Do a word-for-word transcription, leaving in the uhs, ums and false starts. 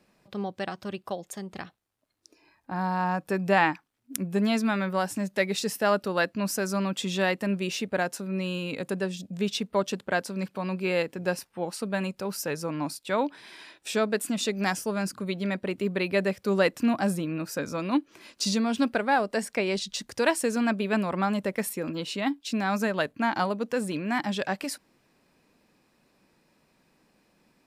Potom operátori call centra. A teda, dnes máme vlastne tak ešte stále tú letnú sezónu, čiže aj ten vyšší pracovný, teda vyšší počet pracovných ponúk je teda spôsobený tou sezónnosťou. Všeobecne však na Slovensku vidíme pri tých brigádach tú letnú a zimnú sezónu. Čiže možno prvá otázka je, že či, ktorá sezóna býva normálne taká silnejšia? Či naozaj letná, alebo tá zimná? A že aké sú